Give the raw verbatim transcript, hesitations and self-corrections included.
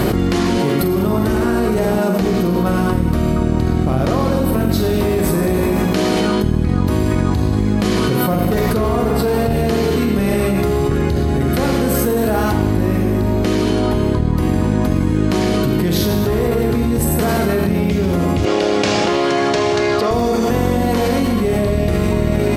tu non hai avuto mai parole in francese per farti accorgere di me le calde serate, tu che scendevi in strada ed io tornerei indietro.